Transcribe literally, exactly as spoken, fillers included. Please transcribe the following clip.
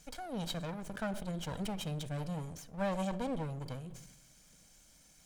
returning each other with a confidential interchange of ideas where they had been during the day,